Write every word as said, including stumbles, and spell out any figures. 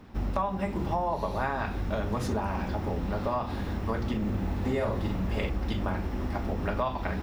ต้องให้คุณพ่อแบบว่าเอองดสุราครับผมแล้วก็งดกินเปรี้ยวกินเผ็ดกินมันครับผมแล้วก็ออกกำลัง